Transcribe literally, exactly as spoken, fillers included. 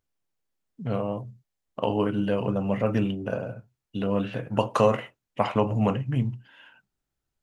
اه. او ال- ولما الراجل اللي هو البكار راح لهم هم نايمين،